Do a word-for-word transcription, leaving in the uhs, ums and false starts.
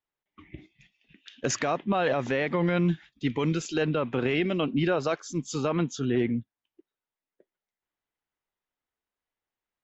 Es gab mal Erwägungen, die Bundesländer Bremen und Niedersachsen zusammenzulegen.